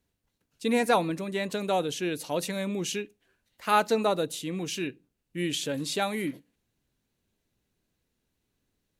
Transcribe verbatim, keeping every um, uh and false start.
今天在我们中间证道的是曹清恩牧师，他证道的题目是与神相遇。